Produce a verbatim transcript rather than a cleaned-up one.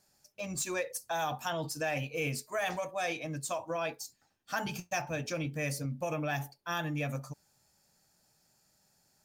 into it. Our panel today is Graham Rodway in the top right, handicapper Johnny Pearson bottom left, and in the other corner